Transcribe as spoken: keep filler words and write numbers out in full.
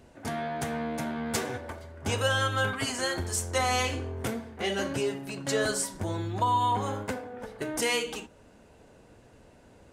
Give them a reason to stay, and I'll give you just one more and take it.